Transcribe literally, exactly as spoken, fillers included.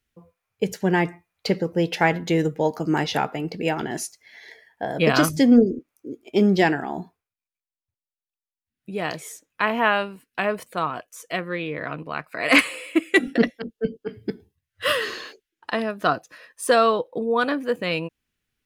it's when I typically try to do the bulk of my shopping, to be honest. Uh, yeah. But just in in general. Yes, I have I have thoughts every year on Black Friday. I have thoughts. So one of the things